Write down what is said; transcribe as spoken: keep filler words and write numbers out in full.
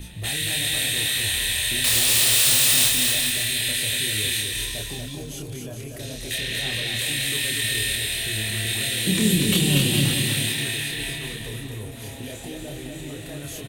Valga la paradoja, un vuelo girando en pasajeros a comienzos de la década que cerraba el siglo veinte. La cola de un huracán